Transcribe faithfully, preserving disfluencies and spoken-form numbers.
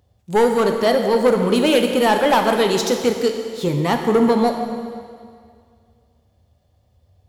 ஒவ்வொருத்தர் ஒவ்வொரு முடிவை எடுக்கிறார்கள் அவர்கள் இஷ்டத்திற்கு. என்ன குடும்பமோ!